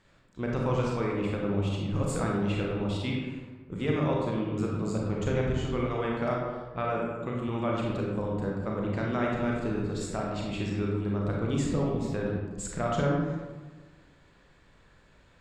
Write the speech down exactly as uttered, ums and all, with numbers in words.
W metaforze swojej nieświadomości, oceanie nieświadomości. Wiemy o tym zarówno z zakończenia pierwszego Alana Wake'a, ale kontynuowaliśmy ten wątek w American Nightmare, wtedy też staliśmy się z jego głównym antagonistą, mister Scratchem.